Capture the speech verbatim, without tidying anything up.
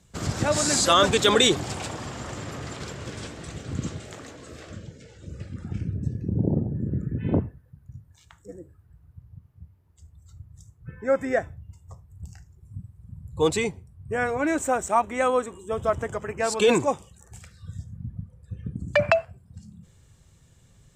सांप की चमड़ी ये होती है। कौन सी? ये वो नहीं सांप किया वो जो चढ़ते कपड़े क्या बोलते हैं उसको?